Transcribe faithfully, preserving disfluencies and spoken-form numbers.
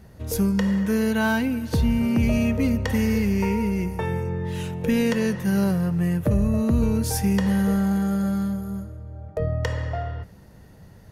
सुंदराई जीविते पेरदामे वूसिना।